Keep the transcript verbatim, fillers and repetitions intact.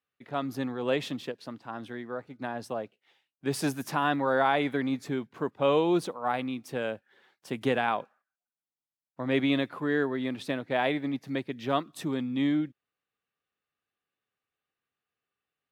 It comes in relationships sometimes where you recognize, like, this is the time where I either need to propose or I need to, to get out. Or maybe in a career where you understand, okay, I either need to make a jump to a new